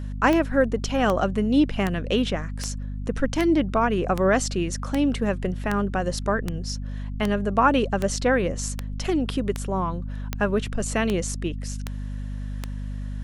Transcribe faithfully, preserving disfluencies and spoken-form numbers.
I have heard the tale of the knee-pan of Ajax, the pretended body of Orestes claimed to have been found by the Spartans, and of the body of Asterius, ten cubits long, of which Pausanias speaks.